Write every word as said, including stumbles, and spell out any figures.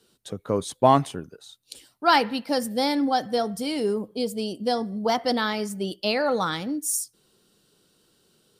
to co-sponsor this. Right, because then what they'll do is the they'll weaponize the airlines